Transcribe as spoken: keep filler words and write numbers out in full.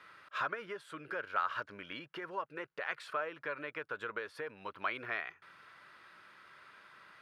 ہمیں یہ سن کر راحت ملی کہ وہ اپنے ٹیکس فائل کرنے کے تجربے سے مطمئن ہیں۔